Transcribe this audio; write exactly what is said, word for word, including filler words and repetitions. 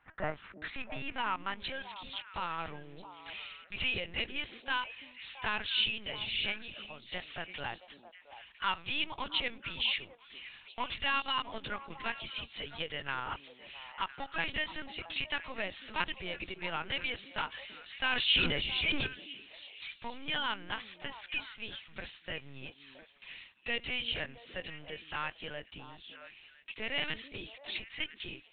Přibývá manželských párů, kdy je nevěsta starší než ženich o deset let. A vím, o čem píšu. Oddávám od roku dva tisíce jedenáct a pokaždé jsem si při takové svatbě, kdy byla nevěsta starší než ženich, vzpomněla na stesky svých vrstevnic, tedy žen sedmdesátiletých, které ve svých třiceti